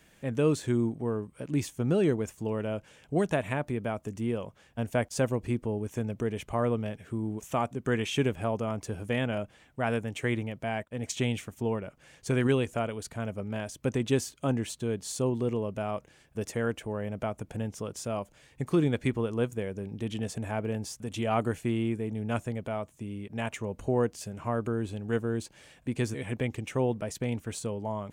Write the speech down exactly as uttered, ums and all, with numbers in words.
And those who were at least familiar with Florida weren't that happy about the deal. In fact, several people within the British Parliament who thought the British should have held on to Havana rather than trading it back in exchange for Florida. So they really thought it was kind of a mess, but they just understood so little about the territory and about the peninsula itself, including the people that lived there, the indigenous inhabitants, the geography. They knew nothing about the natural ports and harbors and rivers because it had been controlled by Spain for so long.